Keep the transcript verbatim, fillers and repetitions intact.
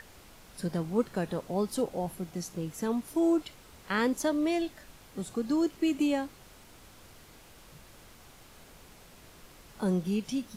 So the woodcutter also offered the snake some food and some milk. उसको दूध भी दिया. अंगीठी